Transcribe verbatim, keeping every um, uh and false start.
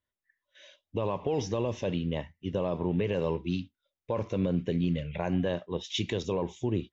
De la pols de la farina i de la bromera del vi porten mantellina en randa les xiques de l'Alforí.